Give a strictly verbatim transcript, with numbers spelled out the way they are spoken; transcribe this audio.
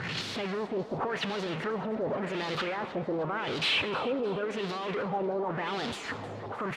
Magnesium supports more than three hundred enzymatic reactions in your body, including those involved in hormonal balance. From